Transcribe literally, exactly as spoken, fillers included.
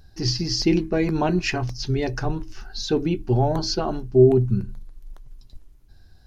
Es ist Silber im Mannschaftsmehrkampf sowie Bronze am Boden.